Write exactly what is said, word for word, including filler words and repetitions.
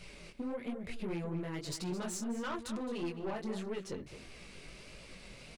Your Imperial Majesty must not believe what is written.